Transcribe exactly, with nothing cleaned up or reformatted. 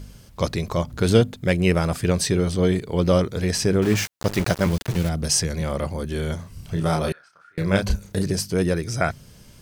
Katinka között, meg nyilván a finanszírozói oldal részéről is. Katinkát nem volt könnyű rábeszélni arra, hogy, hogy vállalja a filmet. Egyrészt ő egy elég zárt